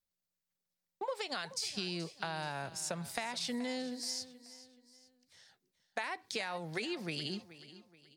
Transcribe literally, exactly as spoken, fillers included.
Moving on to uh, some fashion news. Bad gal Riri